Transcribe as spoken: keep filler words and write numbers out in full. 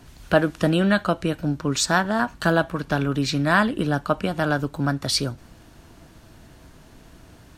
Per obtenir una còpia compulsada, cal aportar l'original i la còpia de la documentació.